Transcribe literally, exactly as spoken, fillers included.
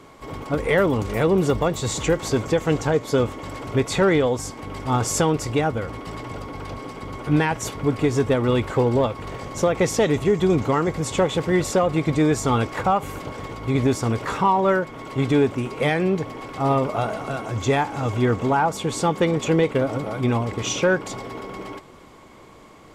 An heirloom. Heirloom is a bunch of strips of different types of materials uh, sewn together. And that's what gives it that really cool look. So like I said, if you're doing garment construction for yourself, you could do this on a cuff, you could do this on a collar, you do it at the end of a, a, a ja of your blouse or something that you're making, a, a, you know, like a shirt.